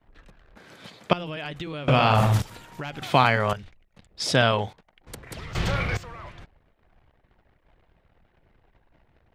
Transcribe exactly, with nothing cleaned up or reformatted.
By the way, I do have uh, rapid fire on, so...